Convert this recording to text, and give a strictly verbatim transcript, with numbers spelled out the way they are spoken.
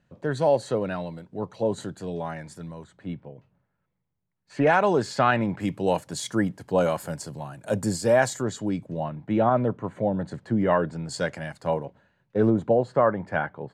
There's also an element. We're closer to the Lions than most people. Seattle is signing people off the street to play offensive line. A disastrous week one, beyond their performance of two yards in the second half total. They lose both starting tackles.